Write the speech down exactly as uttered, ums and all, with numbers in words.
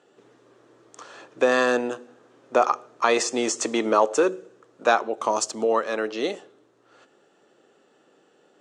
Then the ice needs to be melted. That will cost more energy.